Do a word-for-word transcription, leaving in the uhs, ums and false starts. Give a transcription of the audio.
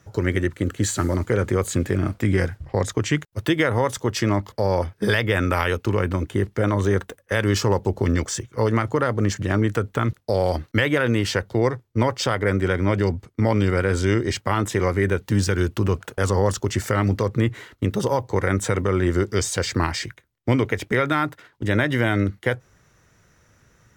akkor még egyébként kis számban a keleti hadszintéren a Tiger harckocsik. A Tiger harckocsinak a legendája tulajdonképpen azért erős alapokon nyugszik. Ahogy már korábban is ugye említettem, a megjelenésekor nagyságrendileg nagyobb manőverező és páncéllal védett tűzerőt tudott ez a harckocsi felmutatni, mint az akkor rendszerben lévő összes másik. Mondok egy példát, ugye negyvenkettő